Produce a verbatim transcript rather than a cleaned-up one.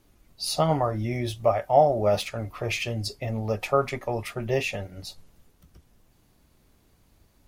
Some are used by all Western Christians in liturgical traditions.